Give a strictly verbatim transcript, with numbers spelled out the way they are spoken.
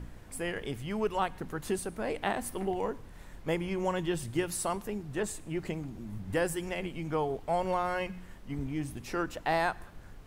there. If you would like to participate, ask the Lord. Maybe you want to just give something. Just you can designate it. You can go online. You can use the church app.